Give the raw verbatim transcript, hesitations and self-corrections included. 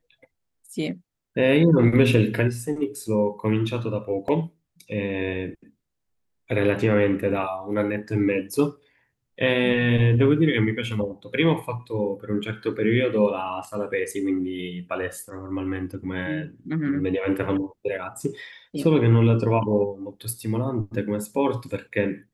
Sì. Eh, io invece il calisthenics l'ho cominciato da poco, eh, relativamente da un annetto e mezzo, e devo dire che mi piace molto. Prima ho fatto per un certo periodo la sala pesi, quindi palestra normalmente Mm, come mhm, mediamente fanno tutti i ragazzi, sì. solo che non la trovavo molto stimolante come sport perché